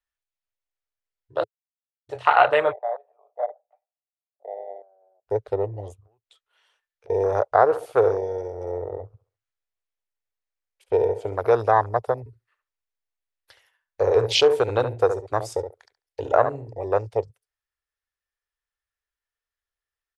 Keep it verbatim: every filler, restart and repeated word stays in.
بس بتتحقق دايمًا في عين اللي قدامك. آآ ده كلام مضبوط. آآ عارف آآ في في المجال ده عامةً، آآ أنت شايف إن أنت ذات نَفْسك الأمن والّا أنت